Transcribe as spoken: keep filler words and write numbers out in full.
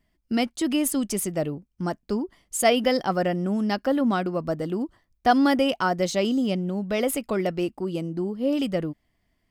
ಮೆಚ್ಚುಗೆ ಸೂಚಿಸಿದರು ಮತ್ತು ಸೈಗಲ್ ಅವರನ್ನು ನಕಲು ಮಾಡುವ ಬದಲು ತಮ್ಮದೇ ಆದ ಶೈಲಿಯನ್ನು ಬೆಳೆಸಿಕೊಳ್ಳಬೇಕು ಎಂದು ಹೇಳಿದರು.